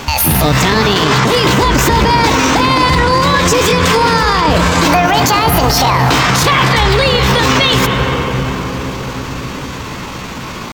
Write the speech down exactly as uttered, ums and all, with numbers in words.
Otani. He flips the bat and watches it fly. The Rich Eisen Show. Chapman leaves the base.